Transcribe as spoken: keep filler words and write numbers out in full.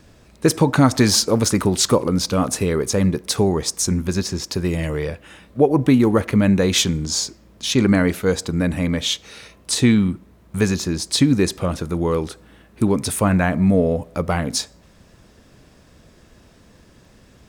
This podcast is obviously called Scotland Starts Here. It's aimed at tourists and visitors to the area. What would be your recommendations, Sheila Mary first and then Hamish, to visitors to this part of the world who want to find out more about